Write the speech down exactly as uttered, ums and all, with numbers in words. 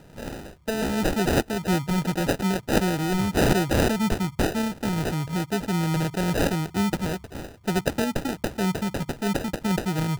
The line takes the data from the meta-lesson impact for the twenty twenty to twenty twenty-one